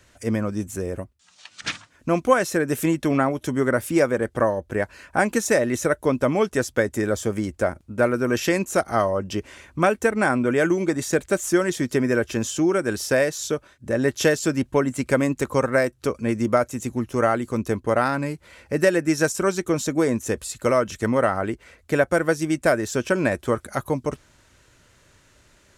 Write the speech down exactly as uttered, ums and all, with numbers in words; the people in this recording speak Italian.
e meno di zero. Non può essere definito un'autobiografia vera e propria, anche se Ellis racconta molti aspetti della sua vita, dall'adolescenza a oggi, ma alternandoli a lunghe dissertazioni sui temi della censura, del sesso, dell'eccesso di politicamente corretto nei dibattiti culturali contemporanei e delle disastrose conseguenze psicologiche e morali che la pervasività dei social network ha comportato.